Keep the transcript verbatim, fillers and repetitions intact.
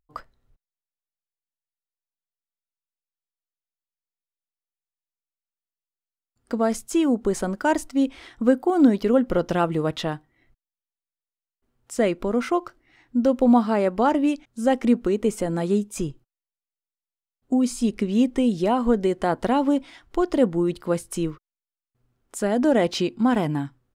Квасці у писанкарстві виконують роль протравлювача. Цей порошок допомагає барві закріпитися на яйці. Усі квіти, ягоди та трави потребують квасців. Це, до речі, марена.